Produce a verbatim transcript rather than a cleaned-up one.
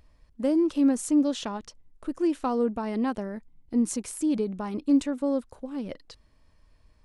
Then came a single shot, quickly followed by another, and succeeded by an interval of quiet.